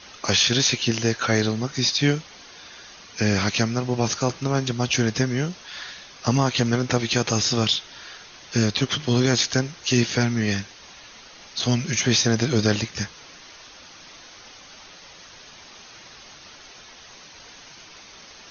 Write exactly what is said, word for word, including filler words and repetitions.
aşırı şekilde kayrılmak istiyor. E, hakemler bu baskı altında bence maç yönetemiyor. Ama hakemlerin tabii ki hatası var. E, Türk futbolu gerçekten keyif vermiyor yani. Son üç beş senedir özellikle.